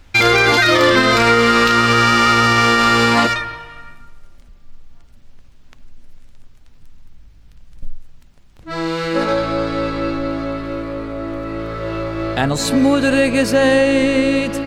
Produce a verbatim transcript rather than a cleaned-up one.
En als moeder gezegd,